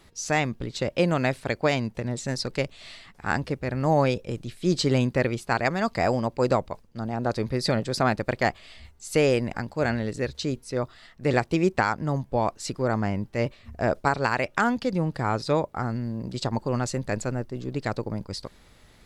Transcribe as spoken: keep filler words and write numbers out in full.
semplice e non è frequente, nel senso che anche per noi è difficile intervistare, a meno che uno poi dopo non è andato in pensione, giustamente, perché se è ancora nell'esercizio dell'attività non può sicuramente eh, parlare anche di un caso um, diciamo con una sentenza andata in giudicato come in questo.